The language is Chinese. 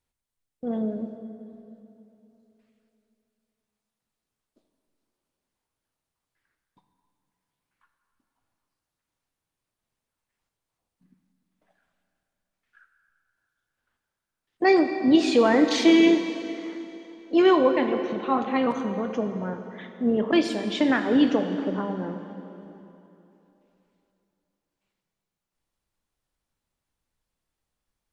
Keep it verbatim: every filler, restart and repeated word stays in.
嗯那你喜欢吃？因为我感觉葡萄它有很多种嘛，你会喜欢吃哪一种葡萄呢？